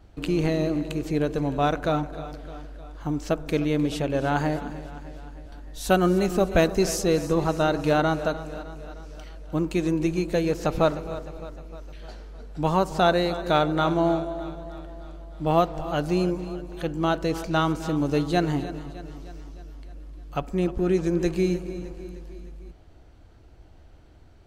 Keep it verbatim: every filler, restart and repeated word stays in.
की है, उनकी सीरत मुबारका हम सब के लिए मिशाल राह है। सन उन्नीस सौ पैंतीस से दो हज़ार ग्यारह तक उनकी ज़िंदगी का ये सफ़र बहुत सारे कारनामों, बहुत अजीम खिदमात इस्लाम से मुज़य्यन हैं। अपनी पूरी ज़िंदगी